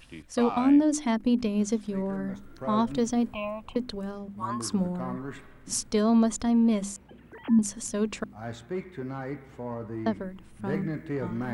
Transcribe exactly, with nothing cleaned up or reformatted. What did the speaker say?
So on those happy days of yore, oft as I dare to dwell once more, still must I miss so true. I speak tonight for the dignity of man.